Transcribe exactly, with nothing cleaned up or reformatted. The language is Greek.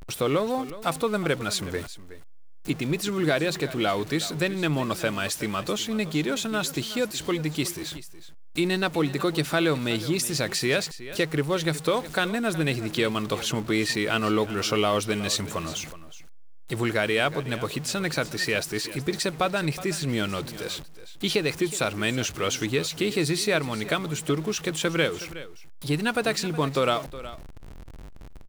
Στο λόγο, αυτό δεν πρέπει να συμβεί. Η τιμή της Βουλγαρίας και του λαού της δεν είναι μόνο θέμα αισθήματος, είναι κυρίως ένα στοιχείο της πολιτικής της. Είναι ένα πολιτικό κεφάλαιο μεγίστης αξίας και ακριβώς γι' αυτό κανένας δεν έχει δικαίωμα να το χρησιμοποιήσει αν ολόκληρος ο λαός δεν είναι σύμφωνος. Η Βουλγαρία από την εποχή της ανεξαρτησίας της υπήρξε πάντα ανοιχτή στις μειονότητες. Είχε δεχτεί τους Αρμένιους πρόσφυγες και είχε ζήσει αρμονικά με τους Τούρκους και τους Εβραίους. Γιατί να πετάξει λοιπόν τώρα